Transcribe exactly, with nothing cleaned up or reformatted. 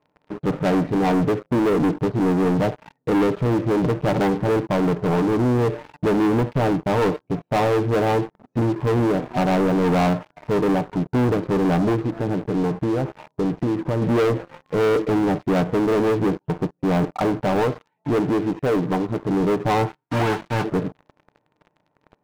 nuestro tradicional desfile de mitos y leyendas, el ocho de diciembre que arranca en el Pablo Tobón Uribe, lo mismo que Altavoz, que esta vez serán cinco días para dialogar sobre la cultura, sobre las músicas alternativas. Del cinco al diez eh, en la ciudad tendremos nuestro festival Altavoz, y el dieciséis vamos a tener esa muestra de